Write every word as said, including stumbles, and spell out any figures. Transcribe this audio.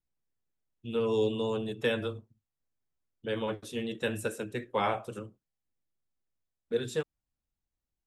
no, no Nintendo. Meu irmão tinha o Nintendo sessenta e quatro.